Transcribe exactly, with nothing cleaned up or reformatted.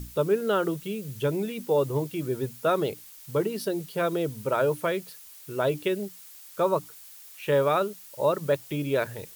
तमिलनाडु की जंगली पौधों की विविधता में बड़ी संख्या में ब्रायोफ़ाइट्स, लाइकेन, कवक, शैवाल और बैक्टीरिया हैं।